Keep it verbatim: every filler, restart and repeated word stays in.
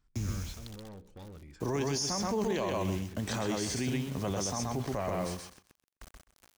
Roedd y sampl reoli yn cael ei thrin fel y sampl prawf.